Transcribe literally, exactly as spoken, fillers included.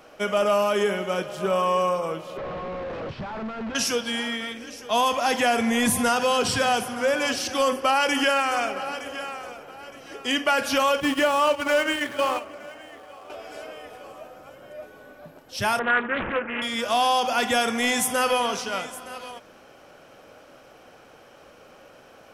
برای بچاش شرمنده شدی؟ آب اگر نیست نباشد ولش کن برگرد. این بچه ها دیگه آب نمیخواد. شرمنده شدی؟ آب اگر نیست نباشد